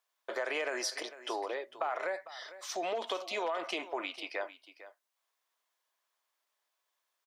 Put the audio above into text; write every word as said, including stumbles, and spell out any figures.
carriera di scrittore, Barre fu molto attivo anche in politica.